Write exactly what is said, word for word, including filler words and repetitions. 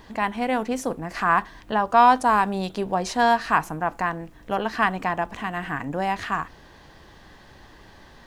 การให้เร็วที่สุดนะคะแล้วก็จะมีกิฟต์วอเชอร์ค่ะสำหรับการลดราคาในการรับประทานอาหารด้วยค่ะ